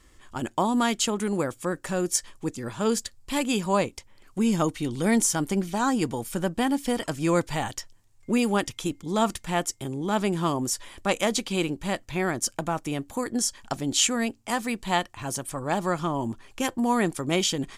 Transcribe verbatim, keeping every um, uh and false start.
on All My Children Wear Fur Coats with your host, Peggy Hoyt. We hope you learned something valuable for the benefit of your pet. We want to keep loved pets in loving homes by educating pet parents about the importance of ensuring every pet has a forever home. Get more information